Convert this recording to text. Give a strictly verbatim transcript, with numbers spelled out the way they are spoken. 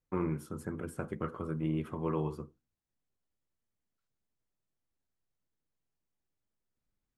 Mm, sono sempre stati qualcosa di favoloso.